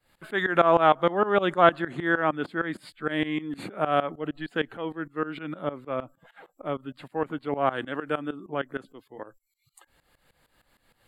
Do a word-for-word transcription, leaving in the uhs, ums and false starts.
figure it all out. But we're really glad you're here on this very strange, uh, what did you say, COVID version of uh, of the fourth of July. Never done this like this before.